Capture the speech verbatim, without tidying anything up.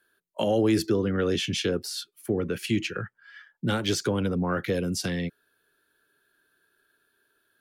always building relationships for the future, not just going to the market and saying,